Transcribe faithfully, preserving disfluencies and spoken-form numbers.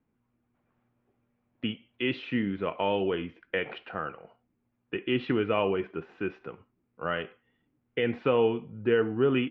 the issues are always external. The issue is always the system, right? And so there really